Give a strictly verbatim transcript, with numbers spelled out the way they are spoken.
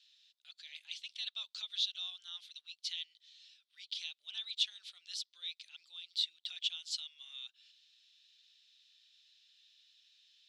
Okay, I think that about covers it all now for the Week ten recap. When I return from this break, I'm going to touch on some uh,